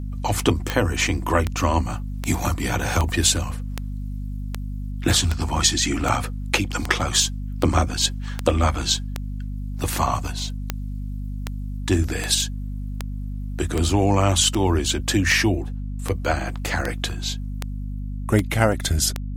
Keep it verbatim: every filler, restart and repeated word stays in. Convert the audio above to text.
often perish in great drama. You won't be able to help yourself. Listen to the voices you love. Keep them close. The mothers, the lovers, the fathers. Do this, because all our stories are too short for bad characters. Great characters